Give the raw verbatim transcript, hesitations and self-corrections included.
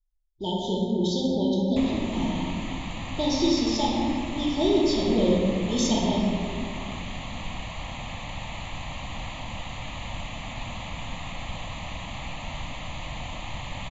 来填补生活中的空白。但事实上，你可以成为你想要的。